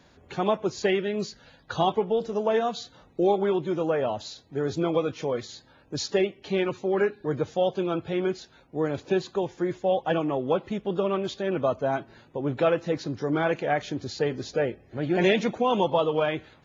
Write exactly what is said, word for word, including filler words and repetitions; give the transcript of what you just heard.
come up with savings comparable to the layoffs, or we will do the layoffs. There is no other choice. The state can't afford it. We're defaulting on payments. We're in a fiscal free fall. I don't know what people don't understand about that, but we've got to take some dramatic action to save the state. And Andrew Cuomo, by the way,